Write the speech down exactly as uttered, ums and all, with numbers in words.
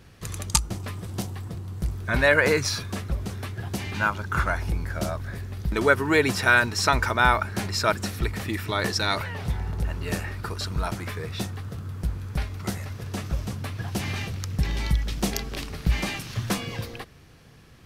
And there it is, another cracking carp. The weather really turned, the sun come out and decided to flick a few floaters out, and yeah, caught some lovely fish.